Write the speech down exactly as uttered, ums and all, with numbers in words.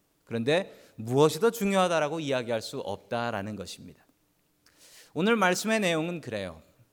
그런데 무엇이 더 중요하다라고 이야기할 수 없다라는 것입니다. 오늘 말씀의 내용은 그래요.